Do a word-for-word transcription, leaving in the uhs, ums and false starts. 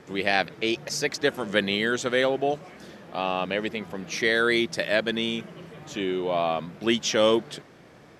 We have eight, six different veneers available, um, everything from cherry to ebony to um, bleach oaked.